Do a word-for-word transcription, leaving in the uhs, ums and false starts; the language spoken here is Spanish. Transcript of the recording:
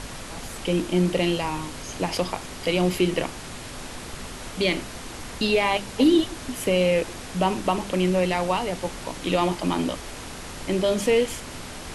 que entren las, las hojas. Sería un filtro. Bien. Y ahí se va, vamos poniendo el agua de a poco y lo vamos tomando. Entonces